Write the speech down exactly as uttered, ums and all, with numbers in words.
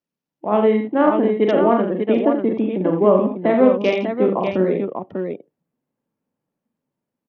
While it is now considered one of the safest cities in the world, several gangs still operate.